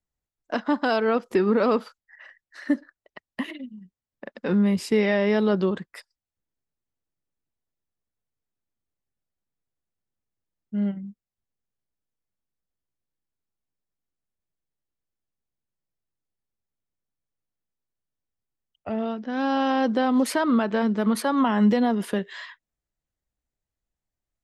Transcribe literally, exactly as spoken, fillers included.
قربت، برافو. ماشي، يلا دورك. مم. اه، ده ده مسمى، ده ده مسمى عندنا في